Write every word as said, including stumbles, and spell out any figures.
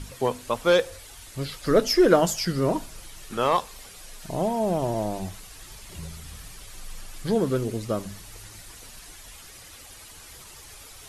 Point, parfait. Je peux la tuer là, hein, si tu veux. Hein. Non. Oh. Bonjour ma bonne grosse dame.